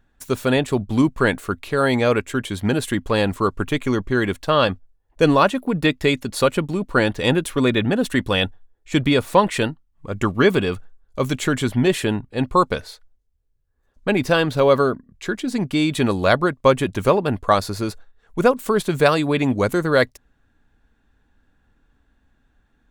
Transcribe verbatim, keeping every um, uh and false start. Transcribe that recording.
the financial blueprint for carrying out a church's ministry plan for a particular period of time, then logic would dictate that such a blueprint and its related ministry plan should be a function, a derivative, of the church's mission and purpose. Many times, however, churches engage in elaborate budget development processes without first evaluating whether their activities